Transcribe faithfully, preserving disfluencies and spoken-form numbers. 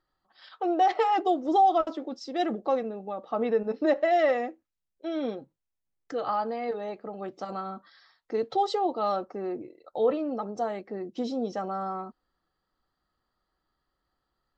근데 너무 무서워 가지고 집에를 못 가겠는 거야, 밤이 됐는데. 음. 그 안에 왜 그런 거 있잖아. 그 토시오가 그 어린 남자의 그 귀신이잖아.